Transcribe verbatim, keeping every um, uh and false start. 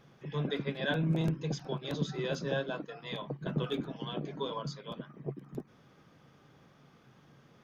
donde generalmente exponía sus ideas era el Ateneo Católico Monárquico de Barcelona.